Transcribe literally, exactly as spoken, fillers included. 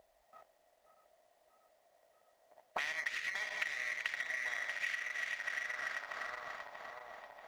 I'm smoking too much.